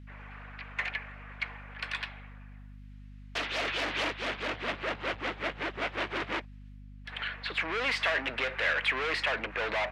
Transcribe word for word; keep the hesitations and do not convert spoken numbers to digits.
So it's really starting to get there. It's really starting to build up.